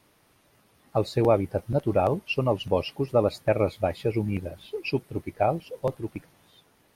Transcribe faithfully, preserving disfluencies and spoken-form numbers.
El seu hàbitat natural són els boscos de les terres baixes humides, subtropicals o tropicals.